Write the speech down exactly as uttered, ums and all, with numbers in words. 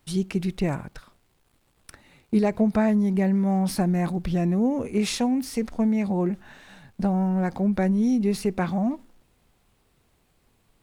musique et du théâtre. Il accompagne également sa mère au piano et chante ses premiers rôles dans la compagnie de ses parents,